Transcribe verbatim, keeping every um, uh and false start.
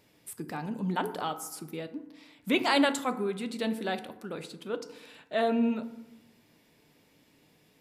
gegangen, um Landarzt zu werden, wegen einer Tragödie, die dann vielleicht auch beleuchtet wird. Ähm,